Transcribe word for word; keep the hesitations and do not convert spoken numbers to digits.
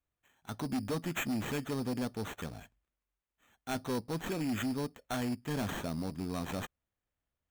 Ako by dotyčný sedel vedľa postele. Ako po celý život aj teraz sa modlila za